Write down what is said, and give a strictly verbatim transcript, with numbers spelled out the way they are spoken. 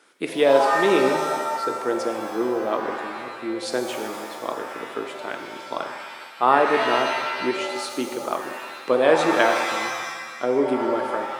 "If you ask me," said Prince Andrew without looking up, he was censuring his father for the first time in his life, "I did not wish to speak about it. But as you asked me, I will give you my frank